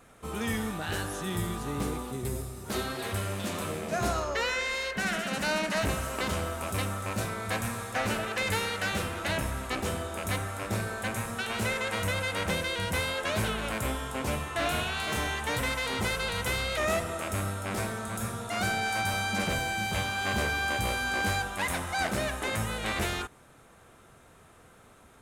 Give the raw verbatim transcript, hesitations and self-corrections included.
Blew my Susie Q. Go!